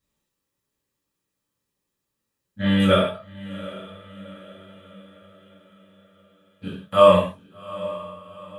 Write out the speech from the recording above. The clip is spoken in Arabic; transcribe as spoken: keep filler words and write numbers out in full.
مم، لا. اه.